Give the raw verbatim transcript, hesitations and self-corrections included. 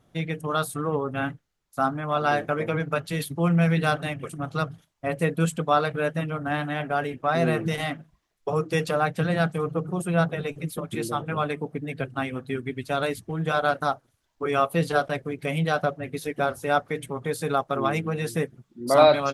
ठीक है थोड़ा स्लो हो जाए, सामने वाला है। कभी कभी बच्चे स्कूल में भी जाते हैं, कुछ मतलब ऐसे दुष्ट बालक रहते हैं जो नया नया गाड़ी पाए रहते हैं, बहुत तेज चला के चले जाते हैं, वो तो खुश हो जाते हैं, लेकिन सोचिए सामने वाले को कितनी कठिनाई होती होगी। बेचारा स्कूल जा रहा था, कोई ऑफिस जाता है, कोई कहीं जाता है अपने किसी कार से, आपके छोटे से लापरवाही की वजह से बड़ा सामने